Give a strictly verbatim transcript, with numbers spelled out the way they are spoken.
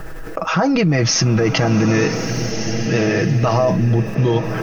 hangi mevsimde kendini e, daha mutlu